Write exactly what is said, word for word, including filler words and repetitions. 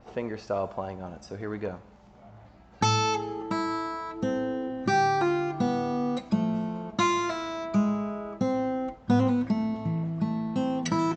fingerstyle playing on it. So here we go.